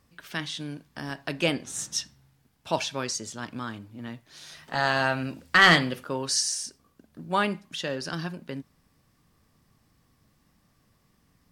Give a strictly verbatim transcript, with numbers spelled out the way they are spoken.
fashion uh, against posh voices like mine, you know. Um, and, of course, wine shows, I haven't been